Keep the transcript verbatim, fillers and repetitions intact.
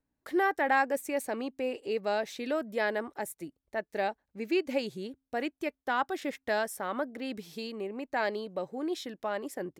उख्ना तडागस्य समीपे एव शिलाोद्यानम् अस्ति, तत्र विविधैः परित्यक्तापशिष्ट सामग्रीभिः निर्मितानि बहूनि शिल्पानि सन्ति।